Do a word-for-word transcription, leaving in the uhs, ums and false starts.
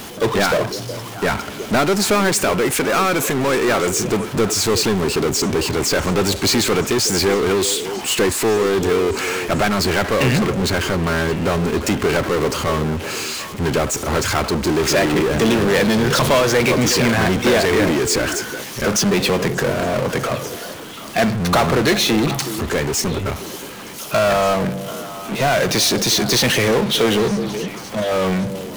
ook hersteld. Ja, ja, nou dat is wel hersteld. Ik vind, ah, dat vind ik mooi. Ja, dat, dat, dat is wel slim wat je dat, dat je dat zegt. Want dat is precies wat het is. Het is heel, heel straightforward, heel, ja, bijna als een rapper ook, zal ik maar zeggen. Maar dan het type rapper wat gewoon inderdaad hard gaat op delivery. Exactly, en, delivery. En in dit geval is denk ik niet zien ja, niet per se hoe hij het zegt. Ja. Dat is een beetje wat ik, uh, wat ik had. En qua productie... Oké, okay, dat snap ik wel. Uh, ja, het is, het, is, het is een geheel, sowieso. Um,